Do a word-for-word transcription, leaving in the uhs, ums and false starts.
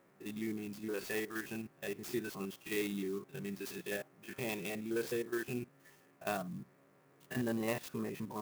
the U means U S A version. Uh, you can see this one's J U. That means it's a Japan and U S A version. Um, and then the exclamation point